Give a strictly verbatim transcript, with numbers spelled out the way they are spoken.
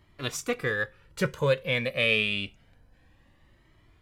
and a sticker to put in a